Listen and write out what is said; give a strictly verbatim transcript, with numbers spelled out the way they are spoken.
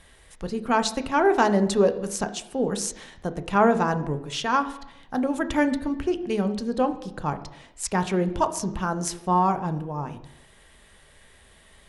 But he crashed the caravan into it with such force that the caravan broke a shaft and overturned completely onto the donkey cart, scattering pots and pans far and wide.